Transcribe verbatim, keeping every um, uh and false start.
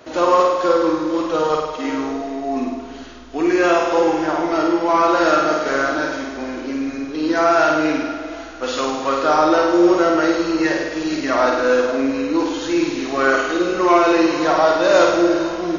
توكل المتوكلون قل يا قوم اعملوا على مكانتكم إني عامل فسوف تعلمون من يأتيه عذاب يخزيه ويحل عليه عذاب